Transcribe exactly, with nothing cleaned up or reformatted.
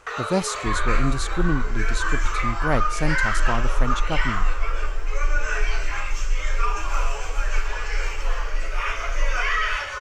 The vestries were indiscriminately distributing bread sent us by the French government.